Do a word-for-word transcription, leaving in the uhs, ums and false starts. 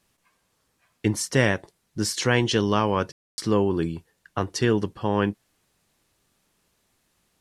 Instead, the stranger lowered it slowly, until the point